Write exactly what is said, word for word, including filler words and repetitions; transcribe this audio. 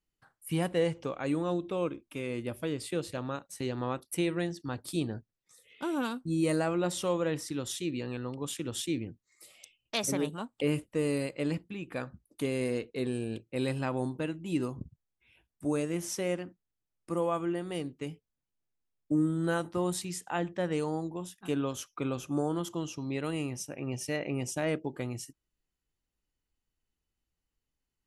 Fíjate de esto, hay un autor que ya falleció, se llama, se llamaba Terence McKenna, Ujú, y él habla sobre el psilocibian, el hongo psilocibian. ese Él, mismo. este, él explica que el, el eslabón perdido puede ser probablemente una dosis alta de hongos que los, que los monos consumieron en esa, en ese, en esa época, en ese